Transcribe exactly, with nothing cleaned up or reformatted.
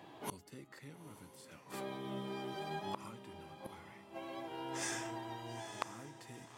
will take care of itself. I do not worry. I take